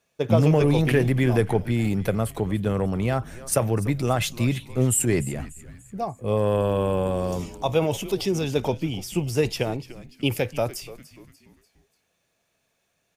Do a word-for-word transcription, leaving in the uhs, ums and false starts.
Numărul incredibil de copii internați COVID în România s-a vorbit la știri în Suedia. Da. Uh... Avem o sută cincizeci de copii sub zece ani infectați.